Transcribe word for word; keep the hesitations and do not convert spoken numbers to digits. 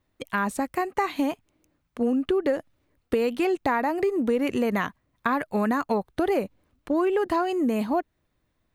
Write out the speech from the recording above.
ᱟᱸᱥ ᱟᱠᱟᱱ ᱛᱟᱦᱮᱸ ᱯᱩᱱ ᱴᱩᱰᱟᱹᱜ ᱯᱮ ᱜᱮᱞ ᱴᱟᱲᱟᱝ ᱨᱤᱧ ᱵᱮᱨᱮᱫ ᱞᱮᱱᱟ ᱟᱨ ᱚᱱᱟ ᱚᱠᱛᱚ ᱨᱮ ᱯᱳᱭᱞᱳ ᱫᱷᱟᱣ ᱤᱧ ᱱᱮᱦᱚᱨ